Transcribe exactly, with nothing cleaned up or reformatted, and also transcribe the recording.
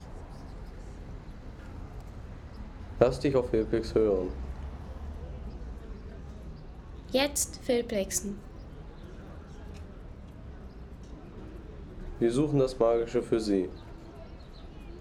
Lass dich auf Felpix hören. Jetzt Felpixen. Wir suchen das Magische für sie.